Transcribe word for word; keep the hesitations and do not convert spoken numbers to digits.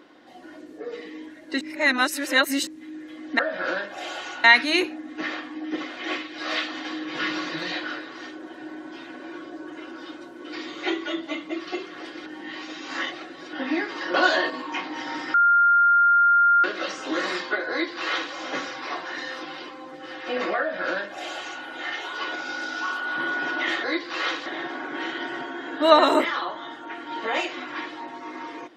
Okay, most of sales is Maggie. You're good. This little bird. Hey, word her. Bird. Whoa. Now, right?